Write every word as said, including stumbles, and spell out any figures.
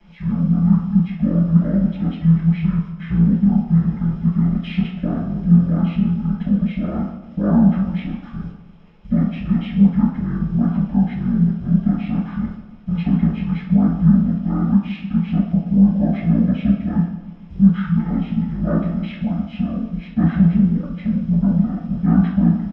It's gone through all the testing received chemotherapy, and again it's cisplatin and bleomycin and etoposide prior to resection. But yes, orchiectomy, retroperitoneal lymph node dissection, and cytosecond spread field lymphatics, except for choriocarcinoma subtype, which has an endogenous spread, so special to one, so remember that. With that spread,